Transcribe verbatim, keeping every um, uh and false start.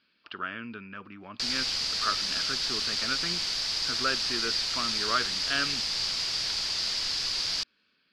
around and nobody wanting it, apart from Netflix, who will take anything, has led to this finally arriving. Um,